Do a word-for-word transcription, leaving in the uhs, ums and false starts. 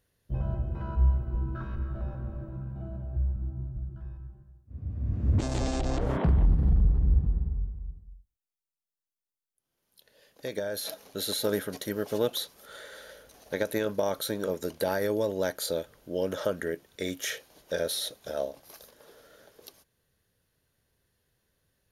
Hey guys, this is Sunny from Team Ripper Lips. I got the unboxing of the Daiwa Lexa one hundred H S L.